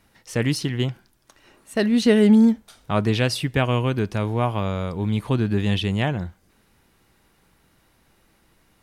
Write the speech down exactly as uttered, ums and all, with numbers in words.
Salut Sylvie. Salut Jérémy. Alors déjà, super heureux de t'avoir euh, au micro de Devient Génial.